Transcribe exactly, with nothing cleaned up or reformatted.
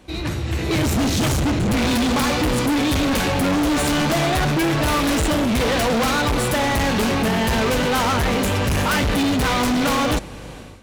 Is this just a dream? I can scream, losing every down is so here while I'm standing paralyzed. I feel I'm not